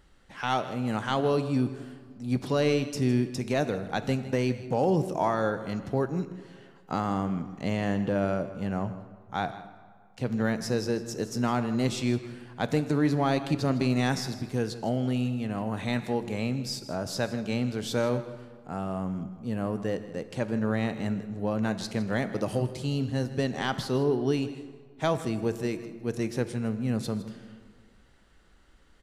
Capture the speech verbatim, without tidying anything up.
how you know how well you you play to together. I think they both are important, um, and uh, you know, I, Kevin Durant says it's it's not an issue. I think the reason why it keeps on being asked is because only you know a handful of games, uh, seven games or so, um, you know that that Kevin Durant and well not just Kevin Durant but the whole team has been absolutely healthy, with the with the exception of you know some